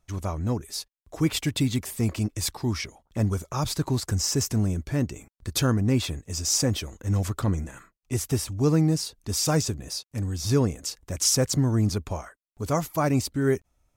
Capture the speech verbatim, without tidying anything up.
without notice. Quick strategic thinking is crucial, and with obstacles consistently impending, determination is essential in overcoming them. It's this willingness, decisiveness, and resilience that sets Marines apart. With our fighting spirit,